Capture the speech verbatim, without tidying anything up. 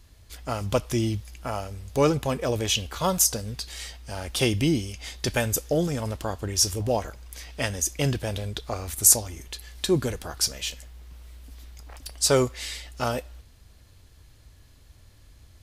Um, but the um, boiling point elevation constant, uh, K B, depends only on the properties of the water and is independent of the solute, to a good approximation. So uh,